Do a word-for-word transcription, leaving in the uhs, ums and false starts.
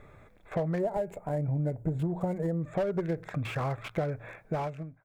Vor mehr als hundert Besuchern im vollbesetzten Schafstall lasen